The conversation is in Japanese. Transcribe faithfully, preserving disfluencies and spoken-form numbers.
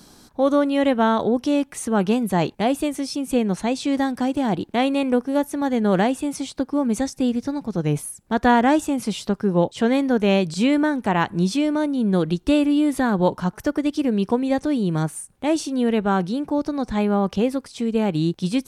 報道によれば オーケーエックス は現在ライセンス申請の最終段階であり、来年ろくがつまでのライセンス取得を目指しているとのことです。またライセンス取得後、初年度でじゅうまんからにじゅうまんにんのリテールユーザーを獲得できる見込みだといいます。ライ氏によれば銀行との対話は継続中であり、技術